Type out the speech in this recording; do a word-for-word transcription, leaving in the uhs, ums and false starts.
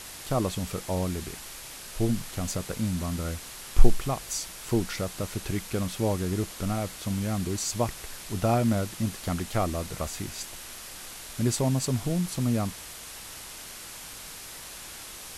kallas hon för alibi. Hon kan sätta invandrare på plats, fortsätta förtrycka de svaga grupperna eftersom hon ju ändå är svart och därmed inte kan bli kallad rasist. Men det är sådana som hon som egentligen